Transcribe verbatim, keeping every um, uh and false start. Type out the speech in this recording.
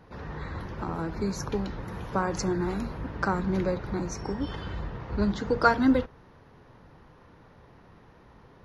और फिर इसको बाहर जाना है, कार में बैठना है। इसको मंचू को कार में बैठ